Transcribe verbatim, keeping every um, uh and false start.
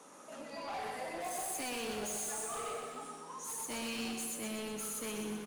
seis, seis, seis, seis.